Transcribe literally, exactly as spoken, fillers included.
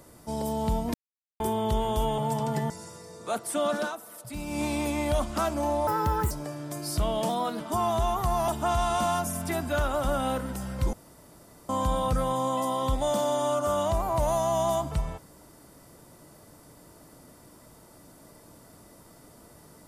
و تو رفتی و هنوز سال ها هست که در آرام آرام